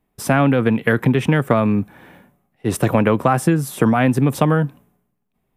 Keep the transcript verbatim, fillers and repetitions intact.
The sound of an air conditioner from his Taekwondo classes reminds him of summer.